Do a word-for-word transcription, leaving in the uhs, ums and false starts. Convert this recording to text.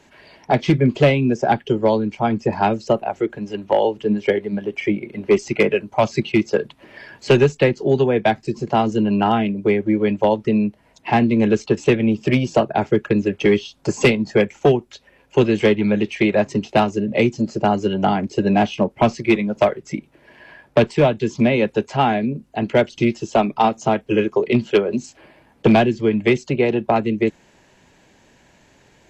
actually been playing this active role in trying to have South Africans involved in the Israeli military investigated and prosecuted. So this dates all the way back to two thousand nine, where we were involved in handing a list of seventy-three South Africans of Jewish descent who had fought for the Israeli military, that's in two thousand eight and two thousand nine, to the National Prosecuting Authority. But to our dismay at the time, and perhaps due to some outside political influence, the matters were investigated by the investigators.